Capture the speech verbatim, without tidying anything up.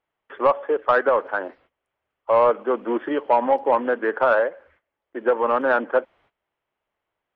इस वक्त से फ़ायदा उठाएं। और जो दूसरी कौमों को हमने देखा है कि जब उन्होंने अनथक